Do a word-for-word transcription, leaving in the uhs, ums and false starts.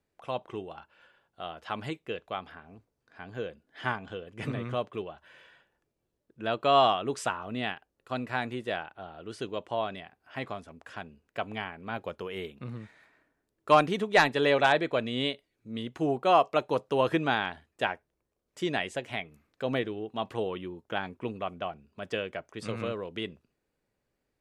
ครอบครัวทำให้เกิดความห่างห่างเหินห่างเหินกันในครอบครัวแล้วก็ลูกสาวเนี่ยค่อนข้างที่จะรู้สึกว่าพ่อเนี่ยให้ความสำคัญกับงานมากกว่าตัวเองก่อนที่ทุกอย่างจะเลวร้ายไปกว่านี้หมีภูก็ปรากฏตัวขึ้นมาจากที่ไหนสักแห่งก็ไม่รู้มาโผล่อยู่กลางกรุงลอนดอนมาเจอกับคริสโตเฟอร์โรบิน